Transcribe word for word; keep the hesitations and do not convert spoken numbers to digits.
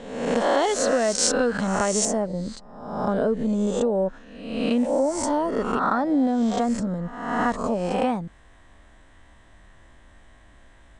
The first word spoken by the servant, on opening the door, informed her that the unknown gentleman had called again.